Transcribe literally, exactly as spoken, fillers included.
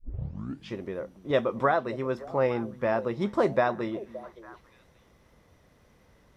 shouldn't be there. Yeah, but Bradley, he was playing badly. He played badly.